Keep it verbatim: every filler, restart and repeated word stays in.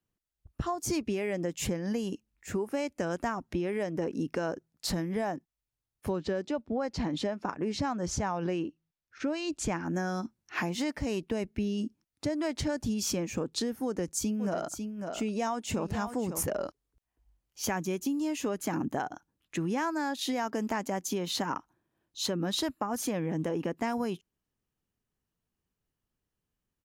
抛弃别人的权利，除非得到别人的一个承认，否则就不会产生法律上的效力。所以甲呢，还是可以对 B 针对车体险所支付的金额去要求他负责。小杰今天所讲的主要呢是要跟大家介绍什么是保险人的一个单位。